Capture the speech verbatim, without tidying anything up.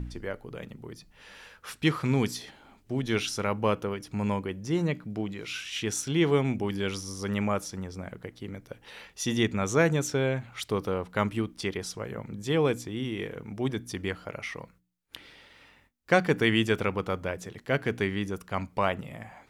тебя куда-нибудь впихнуть. Будешь зарабатывать много денег, будешь счастливым, будешь заниматься, не знаю, какими-то... Сидеть на заднице, что-то в компьютере своем делать, и будет тебе хорошо. Как это видит работодатель? Как это видит компания?